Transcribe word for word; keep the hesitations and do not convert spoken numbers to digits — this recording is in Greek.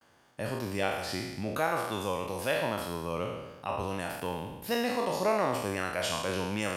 έχω τη διάθεση, μου κάνω αυτό το δώρο, το δέχομαι αυτό το δώρο από τον εαυτό μου. Δεν έχω το χρόνο όμως, παιδιά, να κάτσω να παίζω μία με